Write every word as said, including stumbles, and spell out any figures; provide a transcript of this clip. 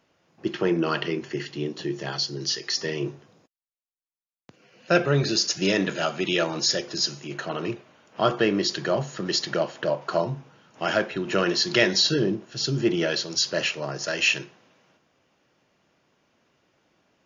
between nineteen fifty and two thousand sixteen. That brings us to the end of our video on sectors of the economy. I've been Mister Goff from Mr Goff dot com. I hope you'll join us again soon for some videos on specialisation.